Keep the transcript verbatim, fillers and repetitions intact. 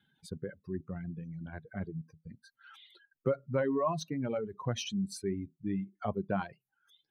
It's a bit of rebranding and add, adding to things. But they were asking a load of questions the, the other day.